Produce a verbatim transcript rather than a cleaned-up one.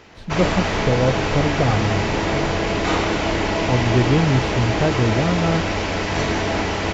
do kościoła w Pergamie. Objawienie świętego Jana,